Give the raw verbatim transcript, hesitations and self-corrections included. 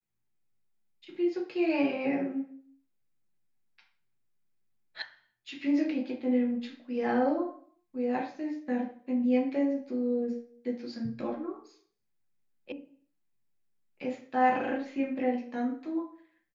Yo pienso que, yo pienso que hay que tener mucho cuidado, cuidarse, estar pendientes de tus, de tus entornos, estar siempre al tanto